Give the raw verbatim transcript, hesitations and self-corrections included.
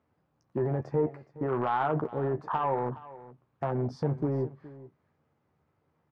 You're going to take your rag or your towel and simply